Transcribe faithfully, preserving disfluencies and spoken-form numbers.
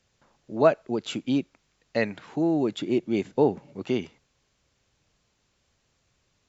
What would you eat and who would you eat with? Oh, okay.